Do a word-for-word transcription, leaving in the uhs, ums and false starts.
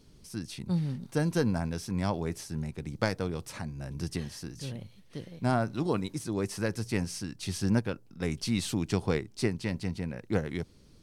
事情，嗯，真正难的是你要维持每个礼拜都有产能这件事情。对对。那如果你一直维持在这件事，其实那个累计数就会渐渐渐渐的越来越